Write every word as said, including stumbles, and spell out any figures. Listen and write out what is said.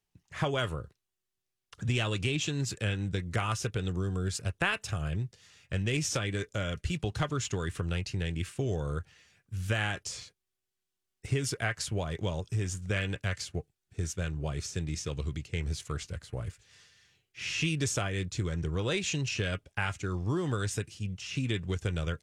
However, the allegations and the gossip and the rumors at that time, and they cite a, a People cover story from nineteen ninety-four that his ex-wife, well, his then ex, his then wife, Cindy Silva, who became his first ex-wife, she decided to end the relationship after rumors that he cheated with another